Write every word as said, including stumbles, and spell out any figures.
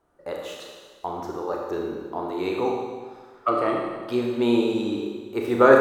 etched onto the lectern on the eagle. Okay. Give me, if you both